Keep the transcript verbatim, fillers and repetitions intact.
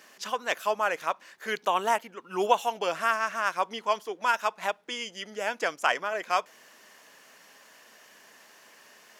ชอบแต่เข้ามาเลยครับคือตอนแรกที่รู้ว่าห้องเบอร์ห้าห้าห้าครับมีความสุขมากครับแฮปปี้ยิ้มแย้มแจ่มใสมากเลยครับ